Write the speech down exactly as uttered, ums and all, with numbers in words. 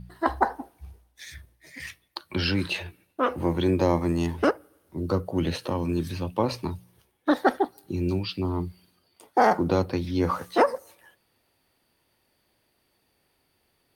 Жить во Вриндаване, в Гокуле стало небезопасно, и нужно куда-то ехать.